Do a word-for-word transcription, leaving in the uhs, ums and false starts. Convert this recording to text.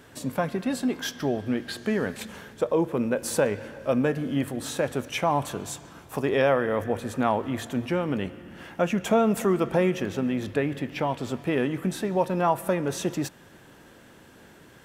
In fact, it is an extraordinary experience to open, let's say, a medieval set of charters for the area of what is now Eastern Germany. As you turn through the pages and these dated charters appear, you can see what are now famous cities.